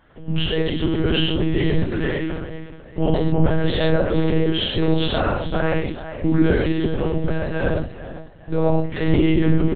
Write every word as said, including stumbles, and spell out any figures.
Om steeds rust in te leven. Want op het moment dat jij dat weer stilstaat bij hoe leuk je het ook bent, dan creëer je